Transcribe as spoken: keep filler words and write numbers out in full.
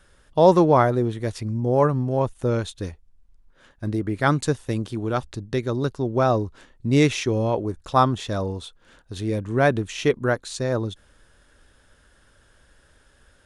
All the while he was getting more and more thirsty, and he began to think he would have to dig a little well near shore with clamshells, as he had read of shipwrecked sailors.